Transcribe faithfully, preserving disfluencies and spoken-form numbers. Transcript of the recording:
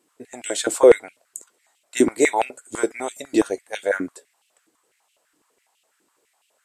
hindurch erfolgen. Die Umgebung wird nur indirekt erwärmt.